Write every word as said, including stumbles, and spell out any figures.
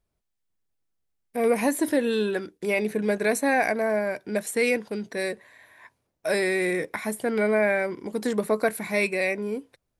أنا بحس في ال... يعني في المدرسة انا نفسيا كنت آه، حاسة ان انا ما كنتش بفكر في حاجة يعني.